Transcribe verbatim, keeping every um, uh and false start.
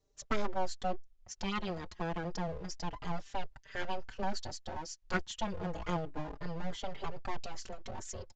Sparrow stood staring at her until Mister Elphab, having closed his doors, touched him on the elbow and motioned him courteously to a seat.